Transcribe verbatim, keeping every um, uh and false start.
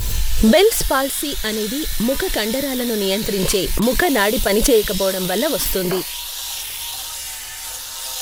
Bells palsy అనేది ముఖ కండరాలను నియంత్రించే ముఖ నాడి పనిచేయకపోవడం వల్ల వస్తుంది.